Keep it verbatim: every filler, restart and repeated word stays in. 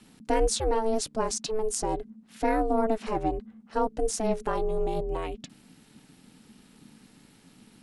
Then Sir Melius blessed him and said, Fair Lord of Heaven, help and save thy new-made knight.